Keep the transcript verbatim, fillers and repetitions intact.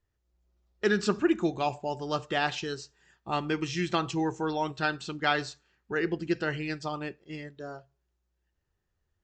And it's a pretty cool golf ball, the left dashes. Um, it was used on tour for a long time. Some guys were able to get their hands on it, and uh,